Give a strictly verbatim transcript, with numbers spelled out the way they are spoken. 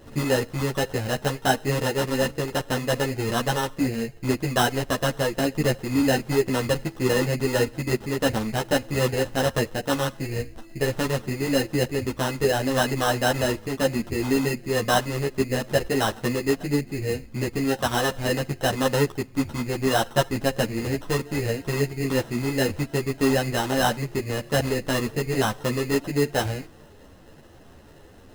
लड़कियों का चेहरा चमकाती है, रगड़ रगड़ के उनका तन बदन घेरा बनाती है, लेकिन बाद में पता चलता है कि रसीली लड़की एक नंबर की चुड़ैल है जो लड़की बेचने का धंधा करती है, ढेर सारा पैसा कमाती है। दरअसल रसीली लड़की अपने दुकान पे आने वाली मालदार लड़कियों का डिटेल ले लेती है, बाद में उन्हें किडनैप करके लाशे में बेच देती है। लेकिन यह कहावत है न कि शर्मा बहुत कितनी चीजें भी रास्ता पीछा कभी नहीं छोड़ती है। तो एक दिन रसीली लड़की से भी कोई अनजाना आदमी किडनैप कर लेता है, इसे भी लाशे में बेच देता है।